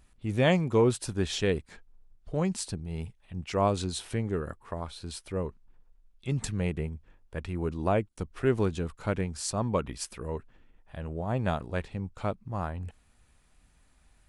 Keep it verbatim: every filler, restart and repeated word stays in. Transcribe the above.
He then goes to the sheikh, points to me, and draws his finger across his throat, intimating that he would like the privilege of cutting somebody's throat, and why not let him cut mine?